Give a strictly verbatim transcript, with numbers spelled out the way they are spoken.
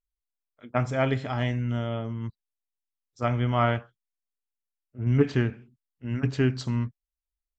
Ganz ehrlich, ein, ähm, sagen wir mal, ein Mittel, ein Mittel zum